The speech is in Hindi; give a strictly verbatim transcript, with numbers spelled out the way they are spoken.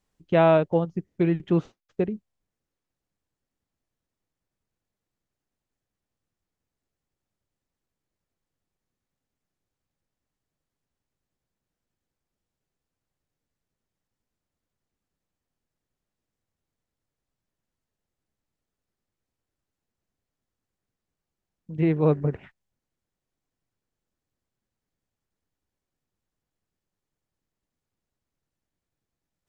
क्या कौन सी फील्ड चूज करी? जी बहुत बढ़िया।